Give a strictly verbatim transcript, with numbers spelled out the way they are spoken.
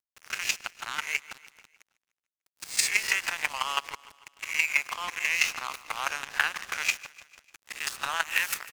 Not different.